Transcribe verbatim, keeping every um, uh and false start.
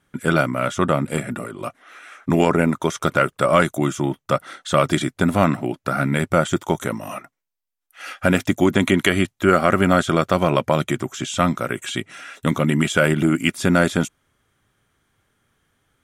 elämää sodan ehdoilla. Nuoren, koska täyttä aikuisuutta, saati sitten vanhuutta hän ei päässyt kokemaan. Hän ehti kuitenkin kehittyä harvinaisella tavalla palkituksi sankariksi, jonka nimi säilyy itsenäisen